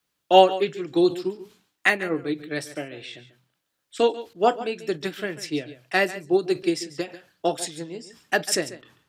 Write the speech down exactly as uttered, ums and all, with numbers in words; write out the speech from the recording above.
or it will go through anaerobic respiration. So, what makes the difference here? As in both the cases, the oxygen is absent.